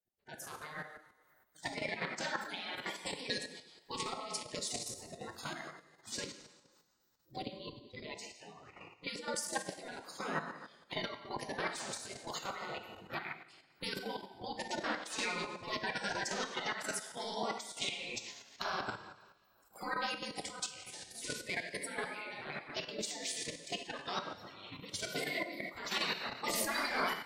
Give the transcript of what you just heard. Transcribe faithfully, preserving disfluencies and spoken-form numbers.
That's all I heard. I figured I'm done, man. I figured, well, you want me to take those shoes that they're in the car? She's like, what do you mean you're going to take them away? There's no stuff that they're in the car. And we'll get them back. She was like, well, how can I make them back? He goes, well, we'll get them back to you. We'll get back to them. And there was this whole exchange of coordinating the tortillas. She was very good for making sure she could take them on the plane. Which was very weird. It's not